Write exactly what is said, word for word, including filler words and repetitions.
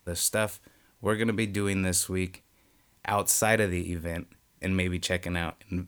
the stuff we're going to be doing this week outside of the event and maybe checking out in,